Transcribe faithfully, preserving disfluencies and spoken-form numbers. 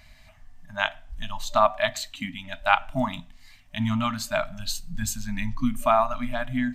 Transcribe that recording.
and that it'll stop executing at that point. And you'll notice that this, this is an include file that we had here.